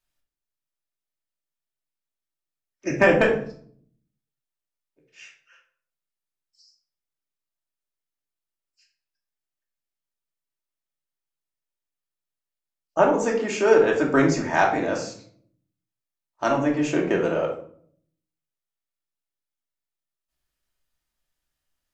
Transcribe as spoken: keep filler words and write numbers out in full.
I don't think you should. If it brings you happiness, I don't think you should give it up.